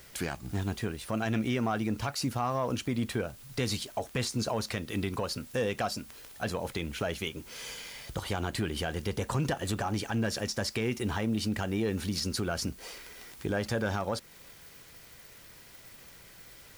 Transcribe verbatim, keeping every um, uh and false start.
werden. Ja, natürlich. Von einem ehemaligen Taxifahrer und Spediteur, der sich auch bestens auskennt in den Gossen, äh, Gassen, also auf den Schleichwegen. Doch ja, natürlich, ja, der, der konnte also gar nicht anders, als das Geld in heimlichen Kanälen fließen zu lassen. Vielleicht hätte Herr Ross...